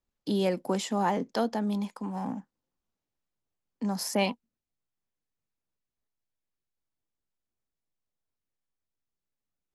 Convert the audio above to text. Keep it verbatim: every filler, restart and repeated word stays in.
Y el cuello alto también es como, no sé.